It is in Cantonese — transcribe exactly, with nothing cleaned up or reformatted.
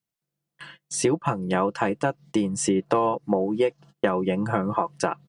小朋友睇得電視多冇益又影響學習